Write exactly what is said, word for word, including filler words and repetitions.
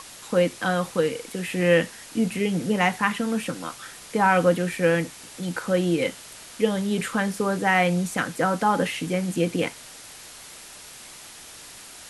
回呃回就是预知你未来发生了什么。第二个就是你可以任意穿梭在你想要到的时间节点。